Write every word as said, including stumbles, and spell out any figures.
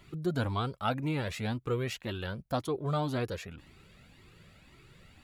बौध्द धर्मान आग्नेय आशियांत प्रवेश केल्ल्यान ताचो उणाव जायत आशिल्लो.